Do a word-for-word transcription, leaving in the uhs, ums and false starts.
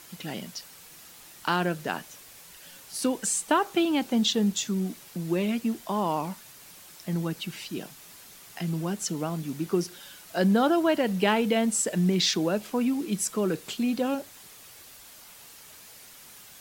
the client out of that. So start paying attention to where you are and what you feel and what's around you. Because another way that guidance may show up for you, it's called a clear,